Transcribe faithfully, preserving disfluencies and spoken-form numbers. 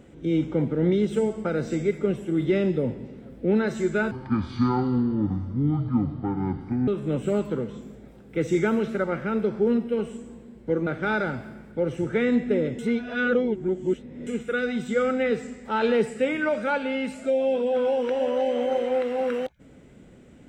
y compromiso para seguir construyendo una ciudad que sea un orgullo para todos nosotros, que sigamos trabajando juntos por Guadalajara, por su gente, sus tradiciones al estilo Jalisco.